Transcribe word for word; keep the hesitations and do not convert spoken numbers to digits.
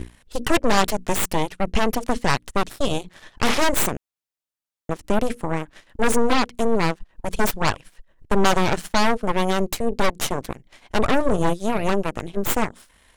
He could not at this stage repent of the fact that he, a handsome of thirty-four, was not in love with his wife, the mother of five living and two dead children, and only a year younger than himself.